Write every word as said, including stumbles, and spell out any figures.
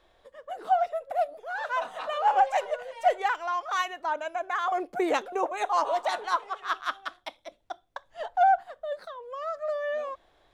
มันขอฉันแต่งงานแล้วมันฉันฉันอยากร้องไห้แต่ตอนนั้นหน้ามันเปียกดูไม่ออกว่าฉันร้องไห้มันขำมากเลย